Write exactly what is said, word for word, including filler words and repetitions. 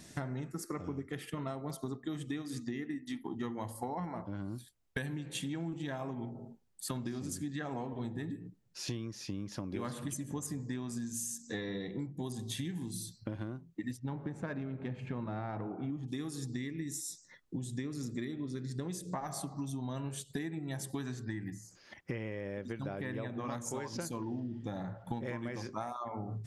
ferramentas para poder questionar algumas coisas, porque os deuses dele, de, de alguma forma, uhum. permitiam o diálogo. São deuses sim. que dialogam, entende? Sim, sim, são deuses. Eu acho que se fossem deuses é, impositivos, uhum. eles não pensariam em questionar. Ou, e os deuses deles, os deuses gregos, eles dão espaço para os humanos terem as coisas deles. É eles verdade. Não querem alguma adoração coisa... absoluta, controle é, mas... total.